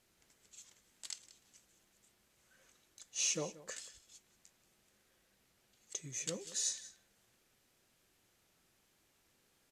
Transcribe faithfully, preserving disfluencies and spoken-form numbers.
shock, two shocks,